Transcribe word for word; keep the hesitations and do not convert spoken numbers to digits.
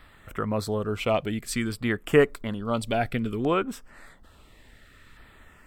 after a muzzleloader shot, but you can see this deer kick, and he runs back into the woods.